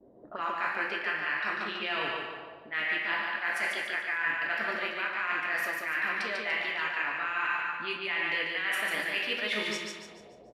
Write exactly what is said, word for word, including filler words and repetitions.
พร้อมกับปฏิกิริยาท่องเที่ยวนายพิพัฒน์รัชกิจการรัฐมนตรีว่าการกระทรวงการท่องเที่ยวและกีฬากล่าวว่ายืนยันเดินหน้าเสนอให้ที่ประชุม